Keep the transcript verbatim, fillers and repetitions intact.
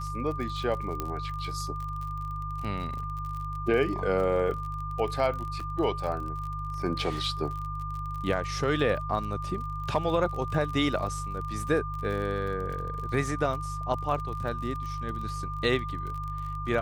aslında da hiç yapmadım açıkçası. Hmm. Şey, e, otel butik bir otel mi senin çalıştığın? Ya şöyle anlatayım. Tam olarak otel değil aslında. Bizde e, rezidans, apart otel diye düşünebilirsin. Ev gibi.